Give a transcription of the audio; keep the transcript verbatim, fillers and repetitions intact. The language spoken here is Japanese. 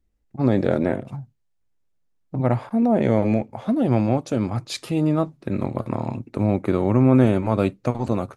ハノイだよね。だからハノイはもう、ハノイももうちょい街系になってんのかなって思うけど、俺もね、まだ行ったことなく